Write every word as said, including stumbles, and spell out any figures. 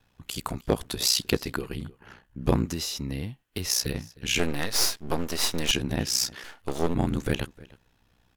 qui comporte six catégories: bande dessinée, essai, jeunesse, bande dessinée jeunesse, roman nouvelle